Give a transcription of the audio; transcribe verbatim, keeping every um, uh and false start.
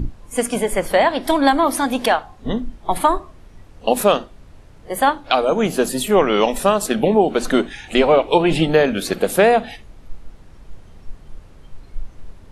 C'est ce qu'ils essaient de faire, ils tendent la main au syndicat. Hum enfin Enfin C'est ça? Ah bah oui, ça c'est sûr, le enfin c'est le bon mot, parce que l'erreur originelle de cette affaire,